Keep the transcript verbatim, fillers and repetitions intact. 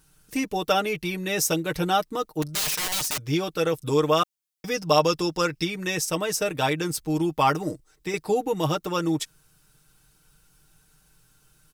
થી પોતાની ટીમને સંગઠનાત્મક ઉદ્દેશોની સિદ્ધિઓ તરફ દોરવા વિવિધ બાબતો પર ટીમને સમયસર ગાઇડન્સ પૂરું પાડવું તે ખૂબ મહત્ત્વનું છે.